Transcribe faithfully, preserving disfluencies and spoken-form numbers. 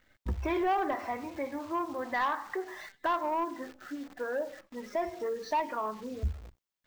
Dès lors, la famille des nouveaux monarques, parents depuis peu, ne cesse de s'agrandir.